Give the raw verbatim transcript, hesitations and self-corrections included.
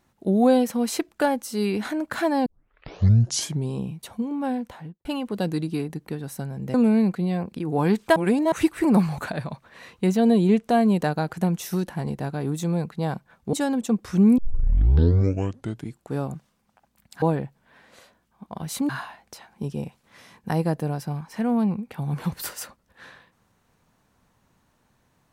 오에서 십까지 한 칸을 분침이 정말 달팽이보다 느리게 느껴졌었는데 지금은 그냥 이 월단으로 휙휙 넘어가요. 예전은 일 단이다가 그 다음 주 단이다가 요즘은 그냥 오전은 좀 분 넘어갈 때도 있고요. 월 어, 심... 아, 참 이게 나이가 들어서 새로운 경험이 없어서